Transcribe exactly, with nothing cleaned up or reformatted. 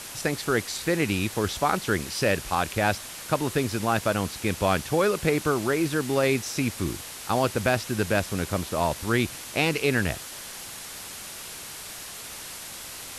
Thanks for Xfinity for sponsoring said podcast. A couple of things in life I don't skimp on. Toilet paper, razor blades, seafood. I want the best of the best when it comes to all three. And internet.